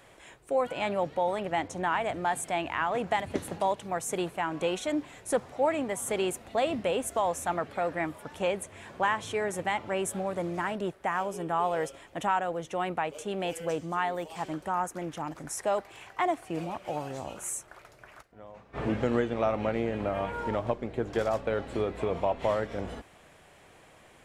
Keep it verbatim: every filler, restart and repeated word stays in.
Fourth annual bowling event tonight at Mustang Alley benefits the Baltimore City Foundation, supporting the city's Play Baseball summer program for kids. Last year's event raised more than ninety thousand dollars. Machado was joined by teammates Wade Miley, Kevin Gosman, Jonathan Scope, and a few more Orioles. You know, we've been raising a lot of money and uh, you know, helping kids get out there to the, to the ballpark and